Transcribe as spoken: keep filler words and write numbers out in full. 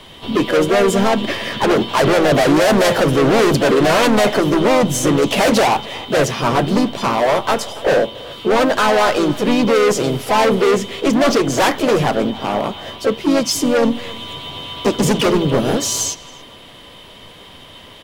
Because there's hard, I mean, I don't know about your neck of the woods, but in our neck of the woods in Ikeja, there's hardly power at all. One hour in three days, in five days, is not exactly having power. So P H C N, is it getting worse?